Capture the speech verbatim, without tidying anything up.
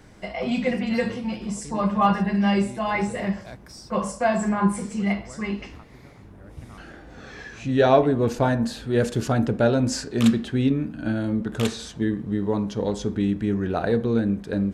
Are you going to be looking at your squad rather than those guys that have got Spurs and Man City next week? Yeah, we will find, we have to find the balance in between, um, because we, we want to also be, be reliable and, and